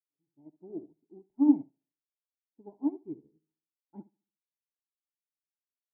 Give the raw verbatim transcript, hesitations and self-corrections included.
their balls all tired. So what I do is I